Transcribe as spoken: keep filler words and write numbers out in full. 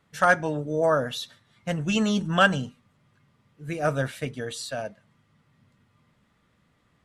tribal wars, and we need money, the other figures said.